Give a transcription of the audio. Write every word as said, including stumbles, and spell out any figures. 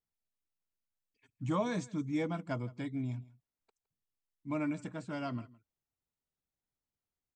Yo estudié mercadotecnia. Bueno, en este caso era mer-